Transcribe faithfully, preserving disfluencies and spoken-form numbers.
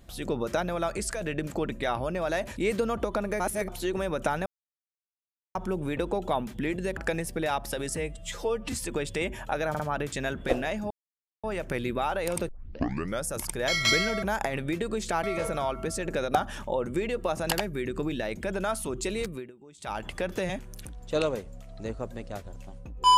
आपसी को बताने वाला हूँ इसका रिडीम कोड क्या होने वाला है। ये दोनों टोकन का आपसी को मैं बताने आप लोग वीडियो को कंप्लीट देख करने से पहले आप सभी से एक छोटी सी रिक्वेस्ट है, अगर हमारे चैनल पे नए हो या पहली बार आए हो तो subscribe bell notification and video को स्टार्ट ऑल पे सेट कर देना और वीडियो पसंद है वीडियो को भी लाइक कर देना। सो चलिए वीडियो को स्टार्ट करते हैं। चलो भाई देखो अब मैं क्या करता हूँ।